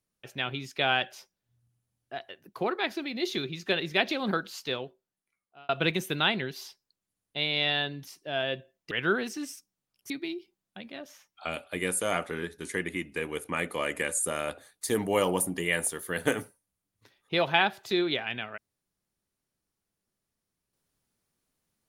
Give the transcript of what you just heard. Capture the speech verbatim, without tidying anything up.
Now he's got uh, the quarterback's gonna be an issue. He's got he's got Jalen Hurts still, uh, but against the Niners, and uh, Ritter is his Q B, I guess. Uh, I guess so. After the trade that he did with Michael, I guess uh, Tim Boyle wasn't the answer for him. He'll have to. Yeah, I know, right?